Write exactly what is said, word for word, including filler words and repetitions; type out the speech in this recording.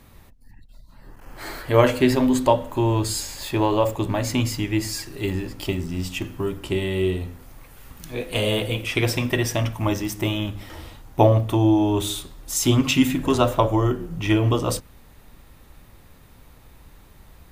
Eu acho que esse é um dos tópicos filosóficos mais sensíveis exi- que existe, porque é, é- chega a ser interessante como existem pontos científicos a favor de ambas as